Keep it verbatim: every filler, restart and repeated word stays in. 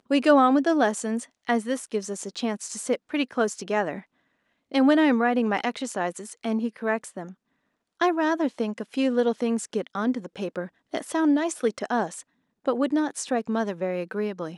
We go on with the lessons, as this gives us a chance to sit pretty close together, and when I am writing my exercises and he corrects them, I rather think a few little things get onto the paper that sound nicely to us, but would not strike Mother very agreeably.